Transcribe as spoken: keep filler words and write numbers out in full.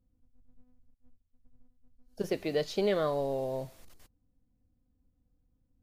Tu sei più da cinema o...